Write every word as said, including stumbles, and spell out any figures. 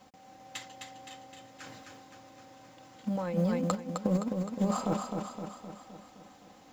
майнинг в вэ ха ха.